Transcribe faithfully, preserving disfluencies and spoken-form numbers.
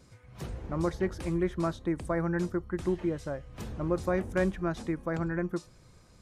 Number six, English Mastiff, five hundred fifty-two P S I. Number five, French Mastiff, five hundred fifty.